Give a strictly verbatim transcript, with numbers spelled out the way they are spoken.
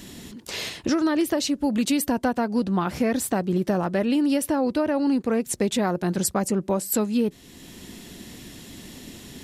Jurnalista și publicistă Tata Gutmacher, stabilită la Berlin, este autoarea unui proiect special pentru spațiul post-sovietic.